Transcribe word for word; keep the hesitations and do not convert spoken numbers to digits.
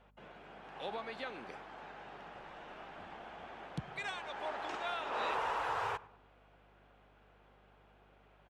Aubameyang. Gran oportunidad.